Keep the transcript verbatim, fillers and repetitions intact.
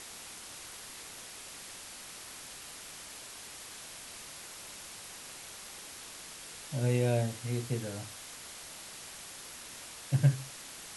هي هي كده.